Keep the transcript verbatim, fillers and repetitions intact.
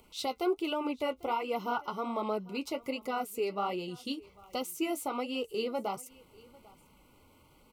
शतं किलोमीटर् प्रायः अहं मम द्विचक्रिका सेवायैः तस्य समये एव दास्यामि।